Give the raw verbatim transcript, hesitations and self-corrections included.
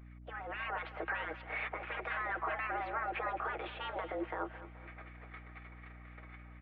He was very much surprised and sat down in a corner of his room feeling quite ashamed of himself.